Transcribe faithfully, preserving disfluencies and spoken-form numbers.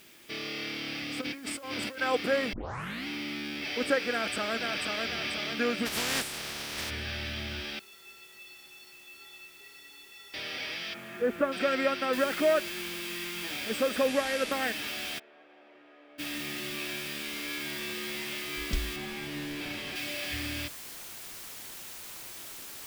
Some new songs for an L P. We're taking our time, our time, our time. Do as we please. This song's going to be on that record. This song's called Right of the Mind.